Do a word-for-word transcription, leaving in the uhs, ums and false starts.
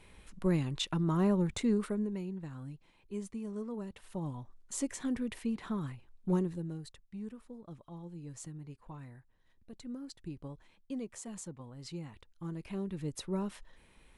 branch, a mile or two from the main valley, is the Illilouette Fall, six hundred feet high, one of the most beautiful of all the Yosemite choir, but to most people inaccessible as yet on account of its rough,